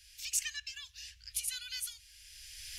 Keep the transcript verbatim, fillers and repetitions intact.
Fix ka na biro. Ang sisano lasong.